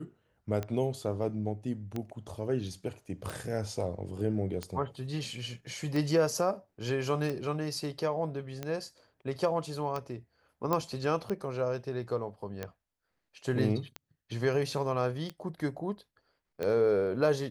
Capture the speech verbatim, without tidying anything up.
Maintenant, ça va demander beaucoup de travail. J'espère que tu es prêt à ça, hein, vraiment, Gaston. Moi, je te dis, je, je- je suis dédié à ça. J'ai- J'en ai, j'en ai essayé quarante de business. Les quarante ils ont raté. Maintenant, je t'ai dit un truc quand j'ai arrêté l'école en première. Je te l'ai dit. Mhm. Je vais réussir dans la vie, coûte que coûte. Euh, là, j'ai